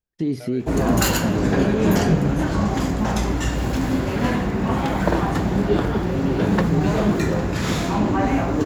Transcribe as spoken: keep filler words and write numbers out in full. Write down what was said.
Sí, sí, claro, también es,